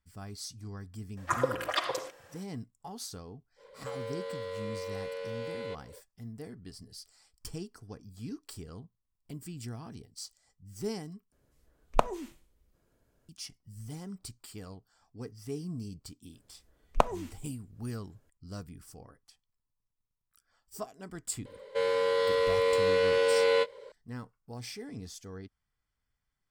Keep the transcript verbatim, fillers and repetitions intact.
advice you are giving them. Then also how they could use that in their life and their business. Take what you kill and feed your audience. Then teach them to kill what they need to eat. And they will love you for it. Thought number two, get back to your roots. Now, while sharing his story,